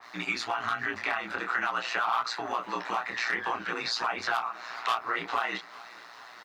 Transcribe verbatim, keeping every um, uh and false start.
In his one hundredth game for the Cronulla Sharks for what looked like a trip on Billy Slater, but replays